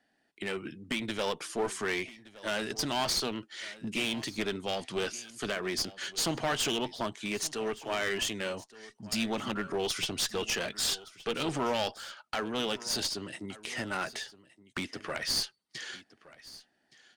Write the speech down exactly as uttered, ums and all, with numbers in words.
you know, being developed for free. Uh, it's an awesome game to get involved with for that reason. Some parts are a little clunky. It still requires, you know, D one hundred rolls for some skill checks. But overall, I really like the system, and you cannot beat the price.